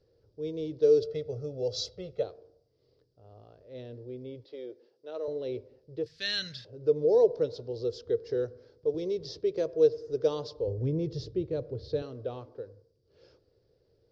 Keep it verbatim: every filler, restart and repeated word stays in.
We need those people who will speak up. Uh, and we need to not only defend the moral principles of Scripture, but we need to speak up with the gospel. We need to speak up with sound doctrine.